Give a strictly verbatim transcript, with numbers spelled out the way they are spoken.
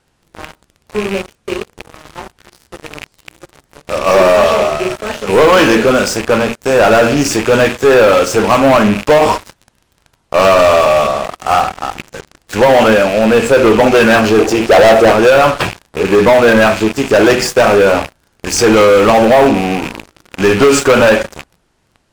Ouais, c'est connecté à la vie, c'est connecté, euh, c'est vraiment une porte. Euh, à, à, tu vois, on est, on est fait de bandes énergétiques à l'intérieur et des bandes énergétiques à l'extérieur. Et c'est le, l'endroit où les deux se connectent.